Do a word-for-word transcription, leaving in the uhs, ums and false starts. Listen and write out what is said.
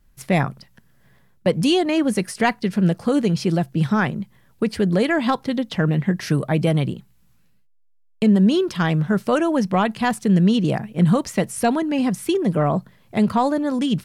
found. But D N A was extracted from the clothing she left behind, which would later help to determine her true identity. In the meantime, her photo was broadcast in the media in hopes that someone may have seen the girl and call in a lead